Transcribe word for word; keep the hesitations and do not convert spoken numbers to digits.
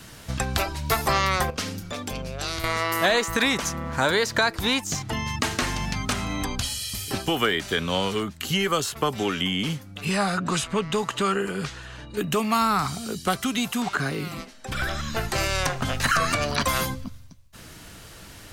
Ej, stric, a veš kak vic? Povejte, no, kje vas pa boli? Ja, gospod doktor, doma, pa tudi tukaj.